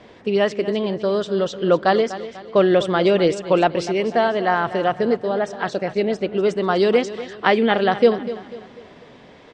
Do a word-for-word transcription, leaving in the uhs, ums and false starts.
actividades que tienen en todos los locales con los mayores, con la presidenta de la Federación de todas las asociaciones de clubes de mayores. Hay una relación